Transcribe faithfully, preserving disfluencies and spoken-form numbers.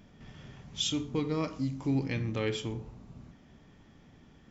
Superga Equal and Daiso